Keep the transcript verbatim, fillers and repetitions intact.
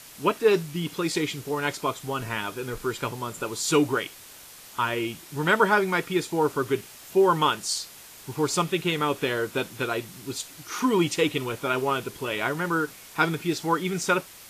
What did the PlayStation four and Xbox One have in their first couple months that was so great? I remember having my P S four for a good four months before something came out there that, that I was truly taken with, that I wanted to play. I remember having the P S four even set up